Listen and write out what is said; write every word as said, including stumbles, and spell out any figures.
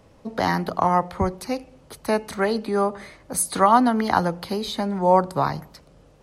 band or protected radio astronomy allocation worldwide.